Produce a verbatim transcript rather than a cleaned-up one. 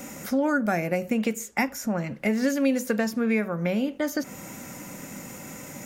floored by it. I think it's excellent. It doesn't mean it's the best movie ever made necessarily.